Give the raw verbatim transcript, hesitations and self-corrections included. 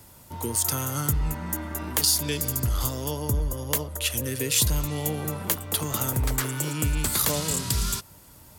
گفتن مثل اینها که نوشتم و تو هم میخوای.